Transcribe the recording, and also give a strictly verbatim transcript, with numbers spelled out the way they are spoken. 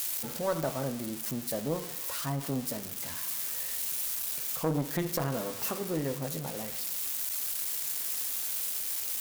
통한다고 하는데 이 궁자도 탈궁자니까 거기 글자 하나로 파고들려고 하지 말라 했죠.